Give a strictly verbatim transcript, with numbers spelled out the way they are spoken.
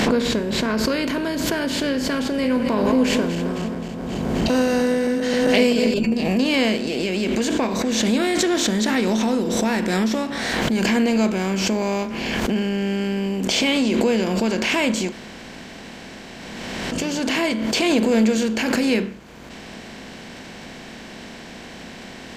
个神煞，所以他们算是像是那种保护神吗？呃，哎，你你也也也也不是保护神，因为这个神煞有好有坏。比方说，你看那个，比方说，嗯，天乙贵人或者太极，就是太天乙贵人，就是他可以。